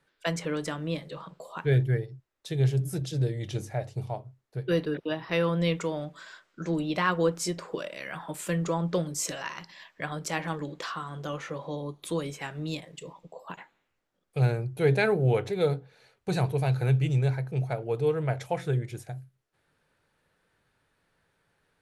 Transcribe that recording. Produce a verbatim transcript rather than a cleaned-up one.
番茄肉酱面就很快。对对，这个是自制的预制菜，挺好的。对，对对对，还有那种卤一大锅鸡腿，然后分装冻起来，然后加上卤汤，到时候做一下面就很快。嗯，对，但是我这个不想做饭，可能比你那还更快，我都是买超市的预制菜。